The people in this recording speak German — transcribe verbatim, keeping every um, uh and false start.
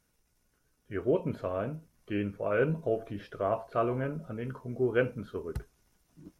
Die roten Zahlen gehen vor allem auf die Strafzahlungen an den Konkurrenten zurück.